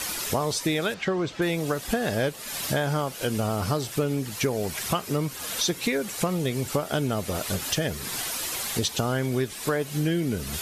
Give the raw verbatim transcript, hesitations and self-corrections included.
Whilst the Electra was being repaired, Earhart and her husband, George Putnam, secured funding for another attempt, this time with Fred Noonan,